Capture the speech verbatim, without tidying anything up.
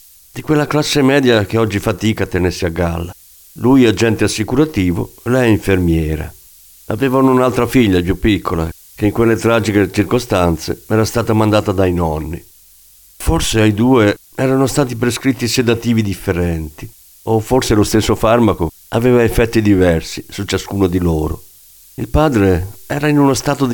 di quella classe media che oggi fatica a tenersi a galla. Lui è agente assicurativo, lei è infermiera. Avevano un'altra figlia più piccola, che in quelle tragiche circostanze era stata mandata dai nonni. Forse ai due erano stati prescritti sedativi differenti, o forse lo stesso farmaco aveva effetti diversi su ciascuno di loro. Il padre era in uno stato di